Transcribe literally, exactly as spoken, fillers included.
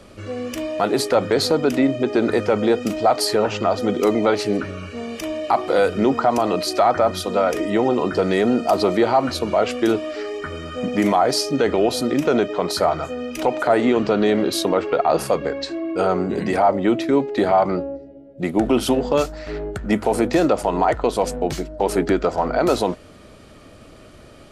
Man ist da besser bedient mit den etablierten Platzhirschen als mit irgendwelchen Up, äh, Newcomern und Startups oder jungen Unternehmen. Also wir haben zum Beispiel die meisten der großen Internetkonzerne. Top-K I-Unternehmen ist zum Beispiel Alphabet. Ähm, die haben YouTube, die haben die Google-Suche, die profitieren davon. Microsoft profitiert davon, Amazon